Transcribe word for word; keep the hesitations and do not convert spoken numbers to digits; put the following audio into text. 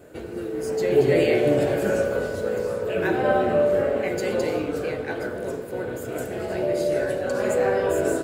Lose J J. And J J, yeah, I look forward to seeing him play this year. He's out.